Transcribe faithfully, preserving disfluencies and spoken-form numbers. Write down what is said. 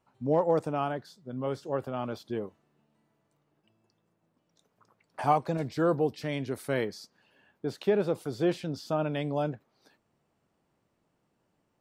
more orthodontics than most orthodontists do. How can a gerbil change a face? This kid is a physician's son in England.